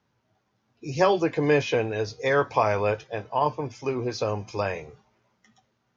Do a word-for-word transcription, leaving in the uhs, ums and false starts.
He held a commission as air pilot and often flew his own plane.